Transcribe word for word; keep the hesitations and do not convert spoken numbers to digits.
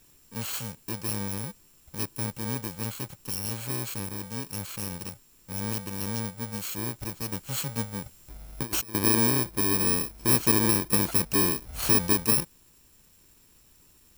Ici également, les contenus de vingt-sept treize sont réduits en cendres. Mohamed Lamine Boubissé, préfet de Kissi-Doubou. C'est venu pour confirmer en fait ces dégâts.